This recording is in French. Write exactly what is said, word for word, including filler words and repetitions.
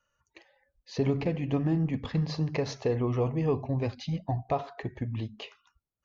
C'est le cas du domaine du Prinsenkasteel, aujourd'hui reconverti en parc public.